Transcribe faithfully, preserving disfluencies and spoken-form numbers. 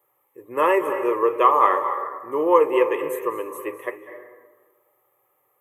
Neither the radar nor the other instruments detect